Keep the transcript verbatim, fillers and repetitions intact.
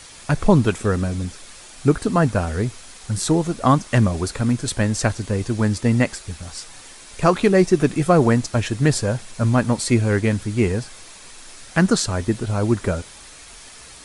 I pondered for a moment, looked at my diary, and saw that Aunt Emma was coming to spend Saturday to Wednesday next with us, calculated that if I went I should miss her and might not see her again for years, and decided that I would go.